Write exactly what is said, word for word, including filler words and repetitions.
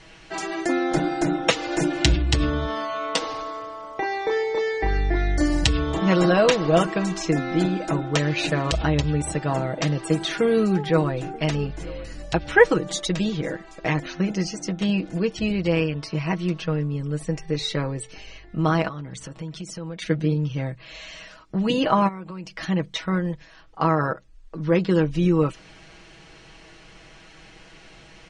Hello, welcome to The Aware Show. I am Lisa Gar, and it's a true joy and a, a privilege to be here, actually, to just to be with you today and to have you join me and listen to this show is my honor. So thank you so much for being here. We are going to kind of turn our regular view of